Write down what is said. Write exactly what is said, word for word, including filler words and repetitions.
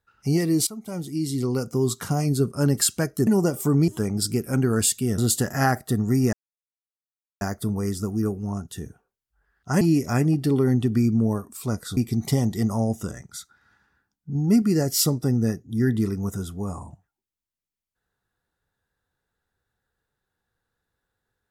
And yet it is sometimes easy to let those kinds of unexpected, I know that for me, things get under our skin, us to act and react in ways that we don't want to. I, I need to learn to be more flexible, be content in all things. Maybe that's something that you're dealing with as well.